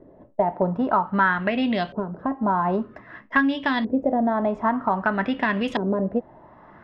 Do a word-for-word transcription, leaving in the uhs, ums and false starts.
แต่ผลที่ออกมาไม่ได้เหนือความคาดหมายทั้งนี้การพิจารณาในชั้นของกรรมาธิการวิสามัญพิจารณา